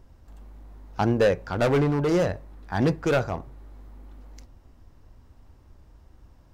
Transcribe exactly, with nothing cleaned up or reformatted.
அந்த கடவுளினுடைய அனுக்கிரகம்